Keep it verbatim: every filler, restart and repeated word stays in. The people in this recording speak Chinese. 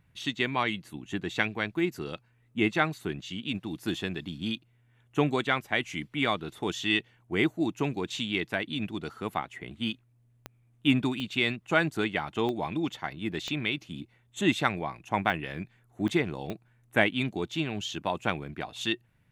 世界贸易组织的相关规则，也将损及印度自身的利益。中国将采取必要的措施，维护中国企业在印度的合法权益。印度一间专责亚洲网络产业的新媒体志向网创办人胡建龙在英国《金融时报》撰文表示，